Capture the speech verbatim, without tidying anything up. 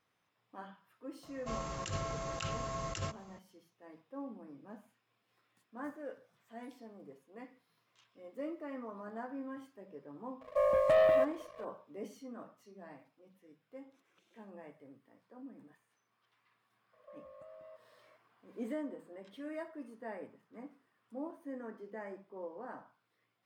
まあ、復習文のことをお話ししたいと思います。まず最初にですね、えー、前回も学びましたけども、祭司と弟子の違いについて考えてみたいと思います。はい、以前ですね、旧約時代ですね、モーセの時代以降は